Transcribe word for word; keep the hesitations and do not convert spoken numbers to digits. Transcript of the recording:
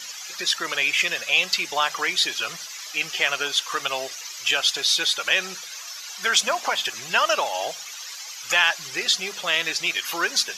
discrimination and anti-black racism in Canada's criminal justice system. And there's no question, none at all, that this new plan is needed. For instance,